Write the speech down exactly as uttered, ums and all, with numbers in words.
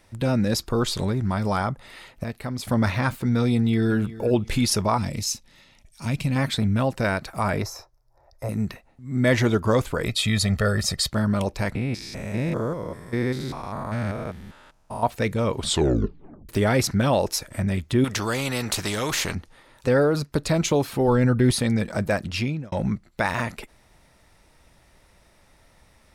done this personally in my lab. That comes from a half a million year old piece of ice. I can actually melt that ice and measure the growth rates using various experimental techniques. Off they go. So if the ice melts and they do drain into the ocean, there is potential for introducing the, uh, that genome back